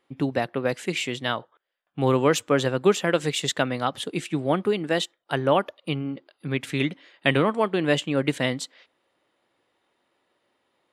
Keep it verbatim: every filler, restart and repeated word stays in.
two back-to-back fixtures now. Moreover, Spurs have a good set of fixtures coming up. So if you want to invest a lot in midfield and do not want to invest in your defense,